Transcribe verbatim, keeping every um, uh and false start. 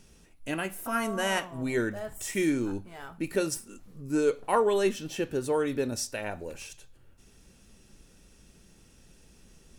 And I find oh, that weird too, yeah. because the our relationship has already been established.